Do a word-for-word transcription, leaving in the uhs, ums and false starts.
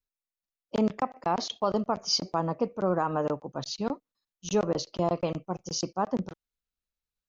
En cap cas poden participar en aquest programa d'ocupació joves que hagin participat en processos.